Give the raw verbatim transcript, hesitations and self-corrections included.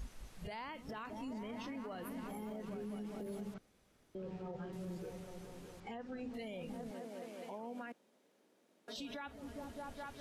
That documentary was everything. Everything. Oh my. She dropped, dropped, dropped, dropped.